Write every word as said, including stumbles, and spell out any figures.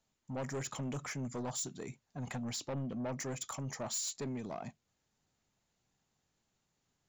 moderate conduction velocity, and can respond to moderate contrast stimuli.